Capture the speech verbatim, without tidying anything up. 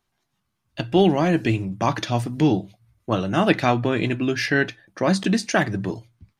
A bull rider being bucked off a bull, while another cowboy in a blue shirt tries to distract the bull.